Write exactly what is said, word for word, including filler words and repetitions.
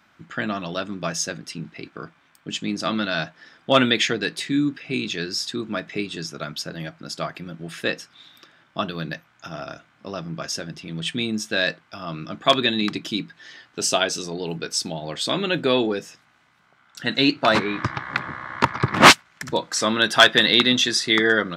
print on eleven by seventeen paper, which means I'm going to want to make sure that two pages, two of my pages that I'm setting up in this document will fit onto an uh, eleven by seventeen, which means that um, I'm probably going to need to keep the sizes a little bit smaller. So I'm going to go with an eight by eight book. So I'm going to type in eight inches here. I'm going